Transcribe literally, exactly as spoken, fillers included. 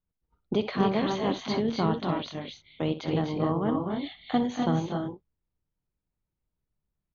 The Callers had two daughters, Rachel and Bowen, and a son.